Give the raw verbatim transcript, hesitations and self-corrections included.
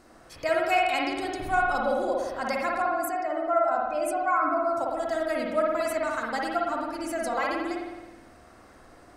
তেওঁলোকে N D twenty four বহু দেখা পোৱা গৈছে তেওঁলোকৰ পেজৰ পৰা আৰম্ভ কৰি সকলো তেওঁলোকে ৰিপৰ্ট মাৰিছে বা সাংবাদিকক ভাবুকি দিছে জ্বলাই দিম বুলি